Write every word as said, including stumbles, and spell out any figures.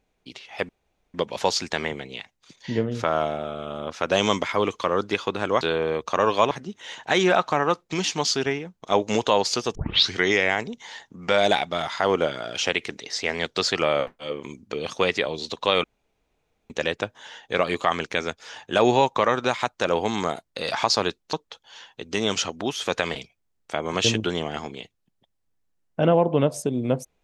احب ابقى فاصل تماما يعني. جميل. ف... فدايما بحاول القرارات دي اخدها لوحدي. آه، قرار غلط دي. اي بقى قرارات مش مصيريه او متوسطه مصيريه يعني، ب... لا بحاول اشارك الناس يعني، اتصل آه، باخواتي او اصدقائي ثلاثة، ايه رأيك اعمل كذا. لو هو القرار ده حتى لو هم آه، حصلت طط الدنيا مش هتبوظ فتمام، فبمشي جميل. الدنيا معاهم يعني. انا برضو نفس ال... نفس